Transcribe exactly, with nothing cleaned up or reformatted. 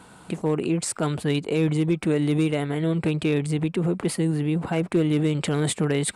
For it comes with eight G B, twelve G B RAM and one twenty-eight G B, two fifty-six G B, five twelve G B internal storage.